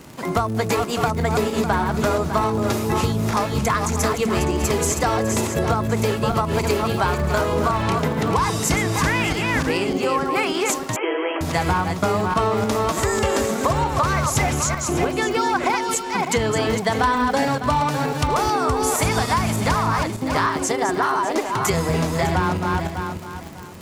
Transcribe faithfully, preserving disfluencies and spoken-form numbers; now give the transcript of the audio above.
Bop a diddy bop a diddy bop bop bop. Keep on dancing till you're ready to start. Bop a diddy bop a diddy bop bop bop. One, two, three, bend your knees, doing the bop bop bop. Four, five, six, wiggle your hips, doing the bop bop bop. Whoa, seven, eight, nine, dancing along, doing the bop bop bop.